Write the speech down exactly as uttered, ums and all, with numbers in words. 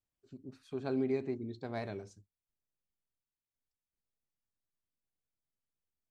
Social মিডিয়াতে এই জিনিসটা ভাইরাল আছে।